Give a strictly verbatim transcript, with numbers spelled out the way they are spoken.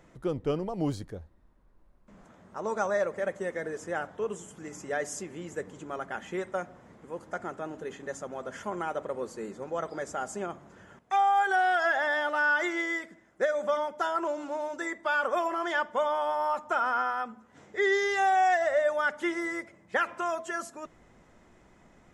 cantando uma música. Alô, galera, eu quero aqui agradecer a todos os policiais civis daqui de Malacacheta e vou estar cantando um trechinho dessa moda chonada pra vocês. Vamos embora começar assim, ó. Olha ela aí, deu volta no mundo e parou na minha porta. E eu aqui já tô te escutando.